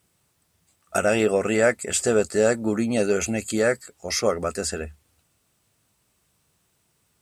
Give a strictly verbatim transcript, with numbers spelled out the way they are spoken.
Haragi gorriak, hestebeteak, gurina edo esnekiak, osoak batez ere.